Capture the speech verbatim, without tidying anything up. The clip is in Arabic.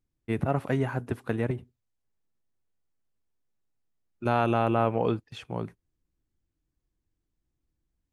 إيه، تعرف اي حد في كالياري؟ لا لا لا، ما قلتش ما قلت.